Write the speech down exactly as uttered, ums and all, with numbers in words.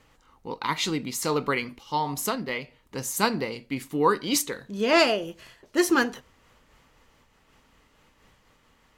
We'll actually be celebrating Palm Sunday, the Sunday before Easter. Yay! This month...